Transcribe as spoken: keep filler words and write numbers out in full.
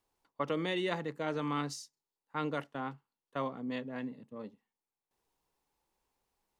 hoto meɗi yahde Casamance ha garta tawa a meɗani etoje.